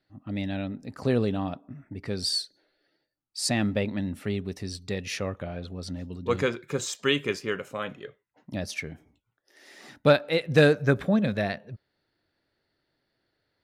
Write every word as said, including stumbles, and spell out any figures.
I mean, I don't. Clearly not, because Sam Bankman-Fried with his dead shark eyes wasn't able to do well, cause, it. Because Spreak is here to find you. That's true. But it, the the point of that